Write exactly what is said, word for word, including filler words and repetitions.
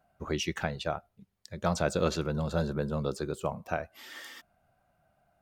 回去看一下刚才这二十分钟三十分钟的这个状态。